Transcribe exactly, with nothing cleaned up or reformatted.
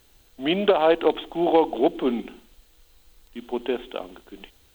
Minderheit obskurer Gruppen die Proteste angekündigt.